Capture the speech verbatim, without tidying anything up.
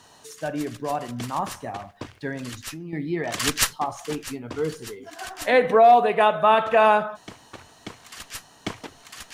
study abroad in Moscow during his junior year at Wichita State University. Hey, bro, they got vodka.